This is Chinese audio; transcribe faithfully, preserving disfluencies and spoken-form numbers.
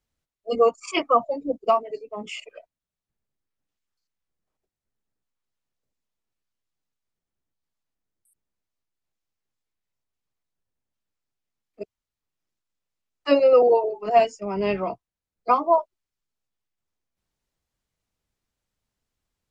那个气氛烘托不到那个地方去。对对对，我我不太喜欢那种。然后